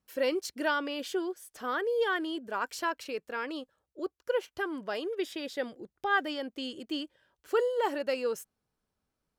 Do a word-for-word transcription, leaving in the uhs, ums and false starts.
ऴ्रेञ्च् ग्रामेषु स्थानीयानि द्राक्षाक्षेत्राणि उत्कृष्टं वैन् विशेषम् उत्पादयन्ति इति फुल्लहृदयोस्मि।